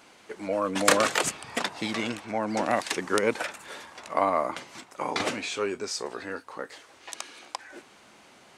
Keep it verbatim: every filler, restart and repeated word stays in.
Get more and more heating, more and more off the grid. Uh, oh, let me show you this over here quick.